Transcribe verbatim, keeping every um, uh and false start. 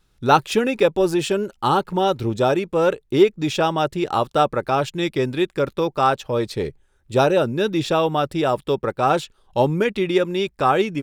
લાક્ષણિક એપોઝિશન આંખમાં ધ્રુજારી પર એક દિશામાંથી આવતા પ્રકાશને કેન્દ્રિત કરતો કાચ હોય છે, જ્યારે અન્ય દિશાઓમાંથી આવતો પ્રકાશ ઓમમેટિડિયમની કાળી દિવાલ પર પડે છે.